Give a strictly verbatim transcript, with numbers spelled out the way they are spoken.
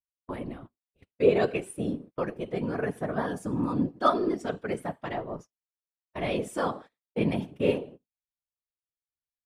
Bueno, espero que sí, porque tengo reservadas un montón de sorpresas para vos. Para eso tenés que